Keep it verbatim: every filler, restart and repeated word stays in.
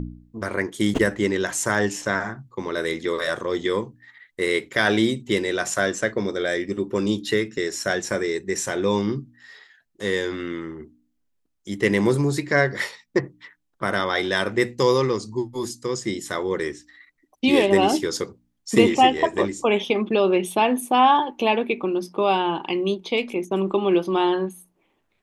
Barranquilla tiene la salsa, como la del Joe Arroyo. Eh, Cali tiene la salsa como de la del grupo Nietzsche, que es salsa de, de salón. Eh, y tenemos música para bailar de todos los gustos y sabores. Sí, Y es ¿verdad? delicioso. De Sí, sí, salsa, es por, por delicioso. ejemplo, de salsa, claro que conozco a, a Nietzsche, que son como los más